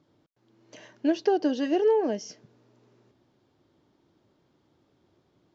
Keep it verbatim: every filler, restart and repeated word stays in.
Ну что, ты уже вернулась?